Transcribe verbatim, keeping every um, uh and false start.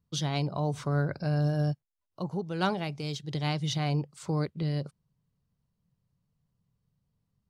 zijn over uh, ook hoe belangrijk deze bedrijven zijn voor de